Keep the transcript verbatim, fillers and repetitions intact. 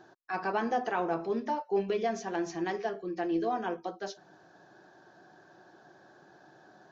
Acabant de traure punta, convé llançar l'encenall del contenidor en el pot d'escalfament.